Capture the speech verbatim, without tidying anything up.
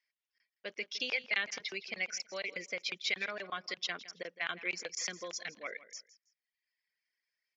But the key advantage we can exploit is that you generally want to jump to the boundaries of symbols and words.